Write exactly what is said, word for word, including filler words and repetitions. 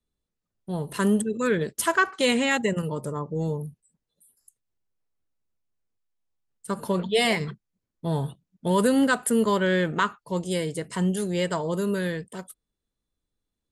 어, 반죽을 차갑게 해야 되는 거더라고. 그래서 거기에, 어, 얼음 같은 거를 막 거기에 이제 반죽 위에다 얼음을 딱